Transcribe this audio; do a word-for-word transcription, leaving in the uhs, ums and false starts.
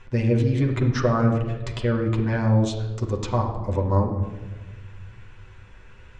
They have even contrived to carry canals to the top of a mountain.